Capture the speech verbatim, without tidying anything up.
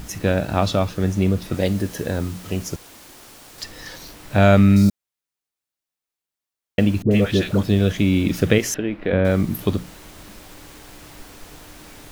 Herrschaften, wenn es niemand verwendet, ähm, bringt es ähm, einige Themen kontinuierliche Verbesserung ähm, von der